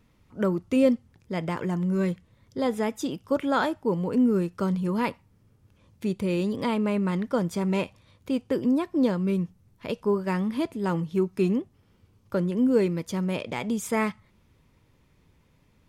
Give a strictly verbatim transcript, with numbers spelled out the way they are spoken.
Đầu tiên là đạo làm người, là giá trị cốt lõi của mỗi người con hiếu hạnh. Vì thế những ai may mắn còn cha mẹ thì tự nhắc nhở mình hãy cố gắng hết lòng hiếu kính. Còn những người mà cha mẹ đã đi xa